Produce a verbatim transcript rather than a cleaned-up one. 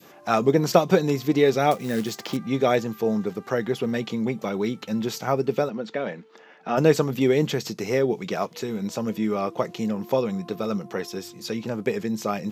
Uh, we're going to start putting these videos out, you know, just to keep you guys informed of the progress we're making week by week and just how the development's going. Uh, I know some of you are interested to hear what we get up to, and some of you are quite keen on following the development process, so you can have a bit of insight into